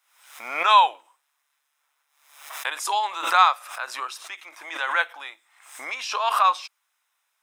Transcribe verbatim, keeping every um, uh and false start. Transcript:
No. And it's all in the daf as you are speaking to me directly. Misha achal